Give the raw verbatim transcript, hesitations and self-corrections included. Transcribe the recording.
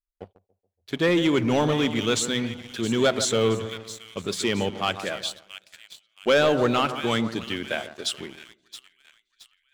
Today you would normally be listening to a new episode of the C M O Podcast. Well, we're not going to do that this week.